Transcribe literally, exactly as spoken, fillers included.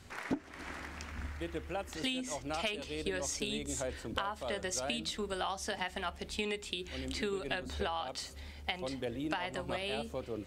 Please take your seats. After the speech, we will also have an opportunity to applaud. And by the way,